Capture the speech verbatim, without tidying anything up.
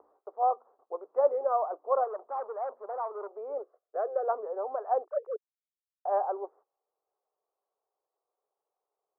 اتفاق، وبالتالي هنا الكره لم تعد الان في ملعب الاوروبيين، لان هم الان